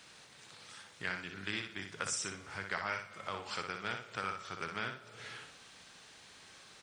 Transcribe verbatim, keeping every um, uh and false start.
يعني الليل بيتقسم هجعات أو خدمات، ثلاث خدمات.